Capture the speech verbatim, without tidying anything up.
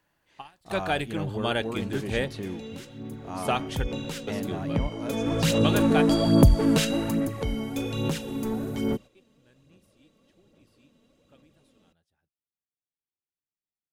आज का कार्यक्रम हमारा केंद्रित है साक्षर के ऊपर। मगर